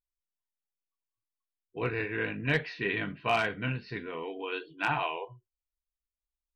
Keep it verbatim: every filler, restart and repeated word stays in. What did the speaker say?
What had been next to him five minutes ago was now